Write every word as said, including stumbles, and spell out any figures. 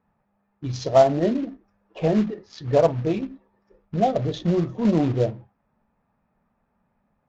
Isɣanen kkan-d seg Rebbi neɣ d asnulfu n umdan?